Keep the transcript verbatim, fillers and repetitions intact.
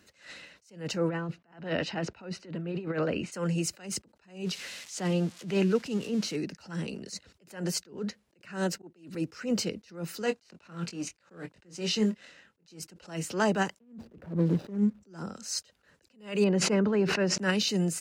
Senator Ralph Babbitt has posted a media release on his Facebook page saying they're looking into the claims. It's understood the cards will be reprinted to reflect the party's correct position, which is to place Labor and the coalition last. The Canadian Assembly of First Nations